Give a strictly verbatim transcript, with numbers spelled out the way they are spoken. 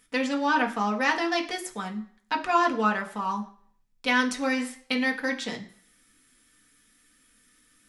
There's a waterfall, rather like this one, a broad waterfall, down towards Innerkirchen.